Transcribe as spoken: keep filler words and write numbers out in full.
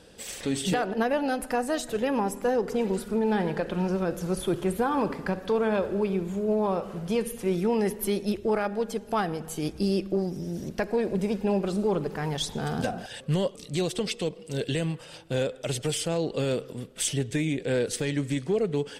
То есть... Да, наверное, надо сказать, что Лема оставил книгу воспоминаний, которая называется «Высокий замок», и которая о его детстве, юности и о работе памяти, и о... такой удивительный образ города, конечно. Да, но дело в том, что Лем разбросал следы своей любви к городу